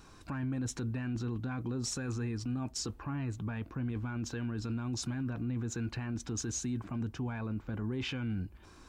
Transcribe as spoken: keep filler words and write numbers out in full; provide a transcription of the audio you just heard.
Prime Minister Denzil Douglas says he is not surprised by Premier Van Semmery's announcement that Nevis intends to secede from the two-island federation.